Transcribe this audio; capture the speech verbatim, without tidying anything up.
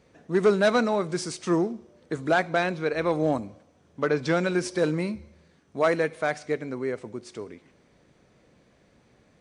We will never know if this is true, if black bands were ever worn. But as journalists tell me, why let facts get in the way of a good story?